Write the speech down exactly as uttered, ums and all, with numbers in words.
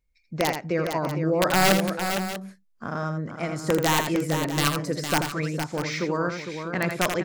that there are more of. Um, and so that is an amount of suffering for sure. And I felt like